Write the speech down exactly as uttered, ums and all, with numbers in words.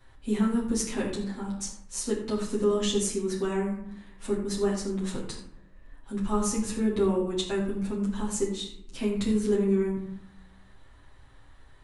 He hung up his coat and hat, slipped off the galoshes he was wearing, for it was wet underfoot, and passing through a door which opened from the passage, came to his living room.